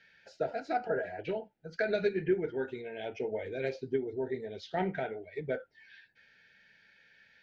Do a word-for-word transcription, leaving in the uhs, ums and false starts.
stuff. That's not part of Agile. That's got nothing to do with working in an Agile way. That has to do with working in a Scrum kind of way. But